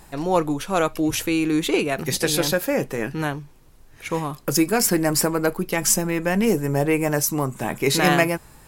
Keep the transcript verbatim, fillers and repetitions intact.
Morgós, harapós, félős, igen. És te igen. sose féltél? Nem. Soha. Az igaz, hogy nem szabad a kutyák szemében nézni, mert régen ezt mondták. És nem. én meg